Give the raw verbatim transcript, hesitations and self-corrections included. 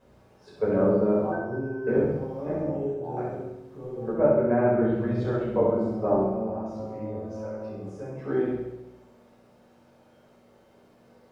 Spinoza. If and why? Professor Nasr's research focuses on philosophy in the seventeenth century,